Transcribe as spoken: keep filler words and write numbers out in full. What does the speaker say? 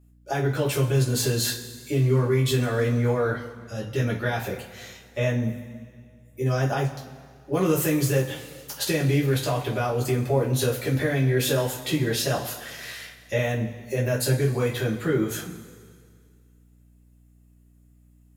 agricultural businesses in your region or in your uh, demographic. And, you know, I, I one of the things that Stan Beavers talked about was the importance of comparing yourself to yourself. And, and that's a good way to improve.